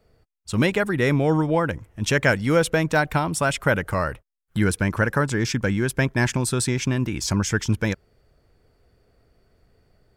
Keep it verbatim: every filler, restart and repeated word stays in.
So make every day more rewarding and check out usbank.com slash credit card. U S Bank credit cards are issued by U S Bank National Association N D. Some restrictions may